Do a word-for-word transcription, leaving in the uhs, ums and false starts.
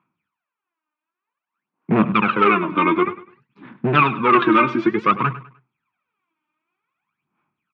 No, Dorohedoro no, Dorodoro. No, no, Dorohedoro sí sé que está por ahí.